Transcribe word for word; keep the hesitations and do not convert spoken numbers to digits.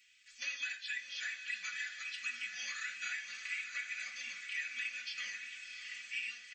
Well, that's exactly what happens when you order a Diamond Cave record album of Ken Maynard stories. He'll